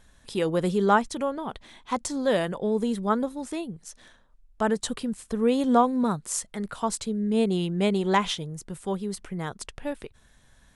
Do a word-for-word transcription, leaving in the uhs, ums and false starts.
Kyo, whether he liked it or not, had to learn all these wonderful things. But it took him three long months and cost him many, many lashings before he was pronounced perfect.